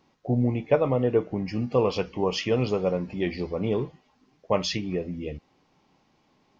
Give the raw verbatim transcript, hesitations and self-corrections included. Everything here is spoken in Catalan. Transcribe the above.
Comunicar de manera conjunta les actuacions de garantia juvenil, quan sigui adient.